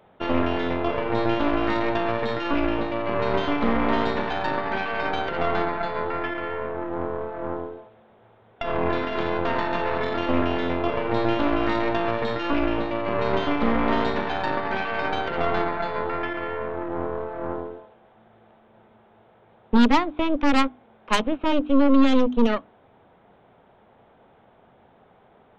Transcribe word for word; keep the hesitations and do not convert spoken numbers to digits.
にばん線から上総一宮行きの